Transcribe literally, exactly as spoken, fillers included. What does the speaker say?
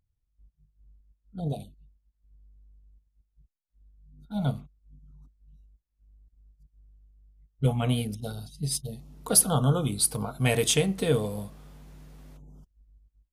Ma dai. Ah no, lo umanizza, sì sì. Questo no, non l'ho visto, ma, ma è recente o...